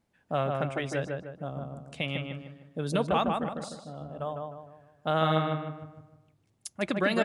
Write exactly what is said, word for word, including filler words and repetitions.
uh, countries that uh, came. It was no problem for us uh, at all. Um, I could bring up